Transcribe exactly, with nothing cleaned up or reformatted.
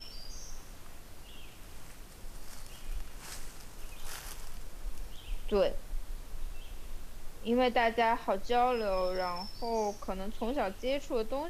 对，因为大家好交流，然后可能从小接触的东